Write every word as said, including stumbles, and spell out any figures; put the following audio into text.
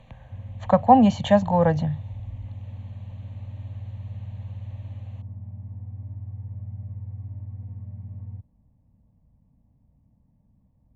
В каком я сейчас городе?